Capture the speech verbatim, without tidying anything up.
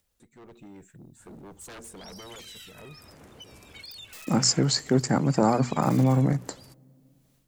سكيورتي في في الويب سايتس العادية بشكل عام. السايبر سيكيورتي عامة أعرف عنه معلومات.